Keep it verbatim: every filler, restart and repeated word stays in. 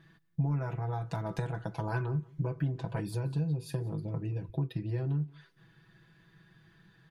Molt arrelat a la terra catalana, va pintar paisatges, escenes de la vida quotidiana.